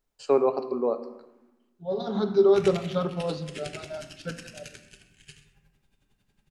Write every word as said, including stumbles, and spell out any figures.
بس هو اللي واخد كل وقتك. والله لحد دلوقتي انا مش عارف اوازن بامانه، يعني مش هكدب عليك.